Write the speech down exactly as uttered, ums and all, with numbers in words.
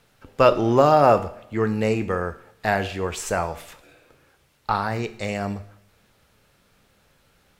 but love your neighbor as yourself. I am